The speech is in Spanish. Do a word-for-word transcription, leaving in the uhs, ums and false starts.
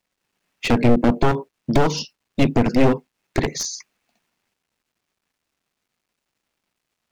ya que empató dos y perdió tres.